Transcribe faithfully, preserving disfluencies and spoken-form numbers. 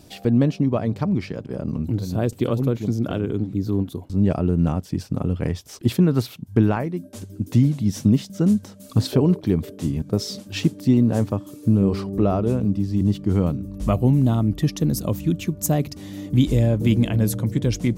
wenn Menschen über einen Kamm geschert werden. Und, und das heißt, die Ostdeutschen sind alle irgendwie so und so. Sind ja alle Nazis, sind alle rechts. Ich finde, das beleidigt die, die es nicht sind. Das verunglimpft die. Das schiebt sie ihnen einfach in eine Schublade, in die sie nicht gehören. Warum Namen Tischtennis auf YouTube zeigt, wie er wegen eines Computerspiels